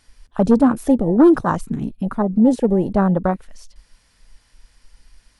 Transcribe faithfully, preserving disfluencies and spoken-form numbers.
I did not sleep a wink last night, and crawled miserably down to breakfast.